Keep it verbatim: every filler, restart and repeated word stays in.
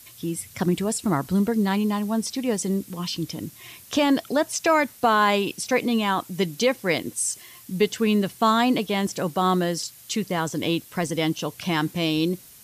He's coming to us from our Bloomberg ninety-nine point one studios in Washington. Ken, let's start by straightening out the difference between the fine against Obama's two thousand eight presidential campaign